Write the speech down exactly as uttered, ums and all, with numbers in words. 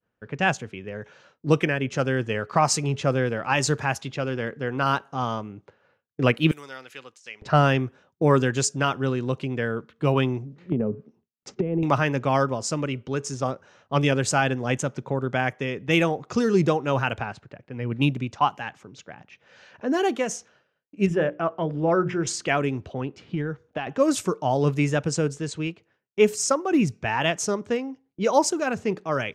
catastrophe. They're looking at each other, they're crossing each other, their eyes are past each other. They're they're not um like even when they're on the field at the same time, or they're just not really looking. They're going, you know, standing behind the guard while somebody blitzes on, on the other side and lights up the quarterback. They they don't clearly don't know how to pass protect, and they would need to be taught that from scratch. And that, I guess, is a, a larger scouting point here that goes for all of these episodes this week. If somebody's bad at something, you also got to think, all right,